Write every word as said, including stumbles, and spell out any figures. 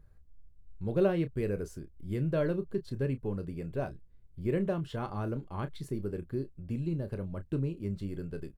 முகலாயப் பேரரசு எந்த அளவுக்குச் சிதறிப்போனது என்றால், இரண்டாம் ஷா ஆலம் ஆட்சி செய்வதற்கு தில்லி நகரம் மட்டுமே எஞ்சியிருந்தது.